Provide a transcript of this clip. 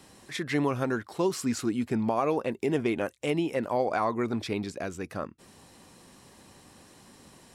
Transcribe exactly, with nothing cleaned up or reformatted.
Structure Dream one hundred closely so that you can model and innovate on any and all algorithm changes as they come.